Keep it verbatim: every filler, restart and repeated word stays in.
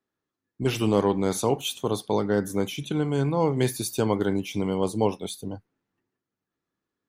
Международное сообщество располагает значительными, но вместе с тем ограниченными возможностями.